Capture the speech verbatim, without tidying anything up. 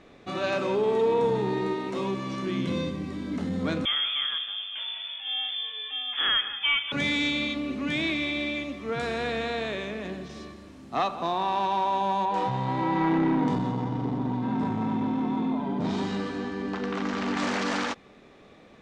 That old oak tree, when green, green grass upon.